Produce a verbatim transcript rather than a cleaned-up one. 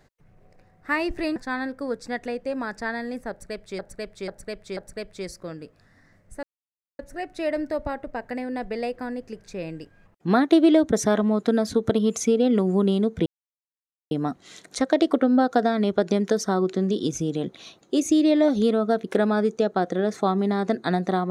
Hi friends, ఛానల్కు వచ్చినట్లయితే మా ఛానల్ని సబ్స్క్రైబ్ చే సబ్స్క్రైబ్ చే సబ్స్క్రైబ్ చే సబ్స్క్రైబ్ చేసుకోండి. సబ్స్క్రైబ్ చేయడంతో పాటు పక్కనే ఉన్న బెల్ ఐకాన్ని క్లిక్ చేయండి. మా టీవీలో ప్రసారమవుతున్న సూపర్ హిట్ సీరియల్ నువ్వు నేను ప్రేమ. చక్కటి కుటుంబ కథ నేపథ్యంతో సాగుతుంది ఈ సీరియల్. ఈ సీరియల్లో హీరోగా విక్రమాదిత్య పాత్రలో స్వామినాథన్, అనంతరామ